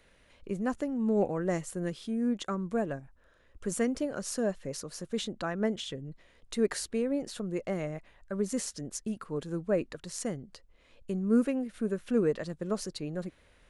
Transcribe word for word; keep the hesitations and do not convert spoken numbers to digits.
is nothing more or less than a huge umbrella, presenting a surface of sufficient dimension to experience from the air a resistance equal to the weight of descent, in moving through the fluid at a velocity not